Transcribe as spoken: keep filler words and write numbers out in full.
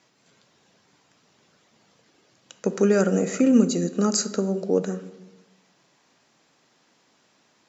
популярные фильмы девятнадцатого года